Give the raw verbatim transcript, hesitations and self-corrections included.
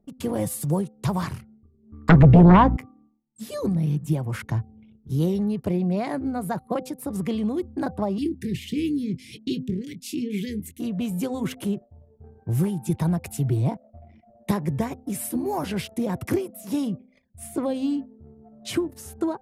выкрикивая свой товар. Акбилак — юная девушка. Ей непременно захочется взглянуть на твои украшения и прочие женские безделушки. Выйдет она к тебе, тогда и сможешь ты открыть ей свои чувства.